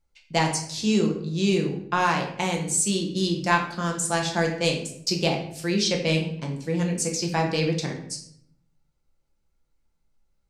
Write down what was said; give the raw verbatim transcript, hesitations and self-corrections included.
That's Q-U-I-N-C-E dot com slash hard things to get free shipping and three hundred sixty-five day returns.